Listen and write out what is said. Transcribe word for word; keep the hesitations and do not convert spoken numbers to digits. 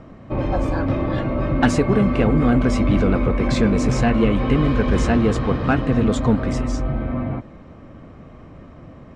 Aseguran que aún no han recibido la protección necesaria y temen represalias por parte de los cómplices.